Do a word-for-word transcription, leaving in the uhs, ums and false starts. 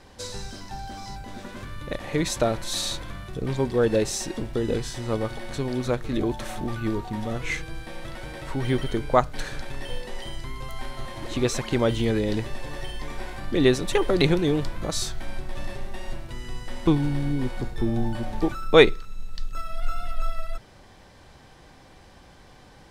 É, Rei Status. Eu não vou guardar esse, vou guardar esses lavacocos, eu vou usar aquele outro full heal aqui embaixo. Full heal que eu tenho quatro. Tira essa queimadinha dele. Beleza, não tinha perder heal nenhum. Nossa. Pu, pu, pu, pu. Oi.